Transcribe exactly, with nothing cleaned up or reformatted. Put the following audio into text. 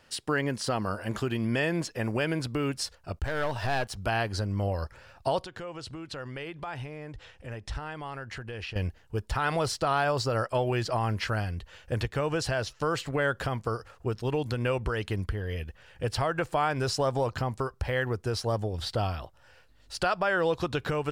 spring and summer, including men's and women's boots, apparel, hats, bags, and more. Altacovis boots are made by hand in a time-honored tradition with timeless styles that are always on trend. And Tecovas has first wear comfort with little to no break-in period. It's hard to find this level of comfort paired with this level of style. Stop by your local Tecovas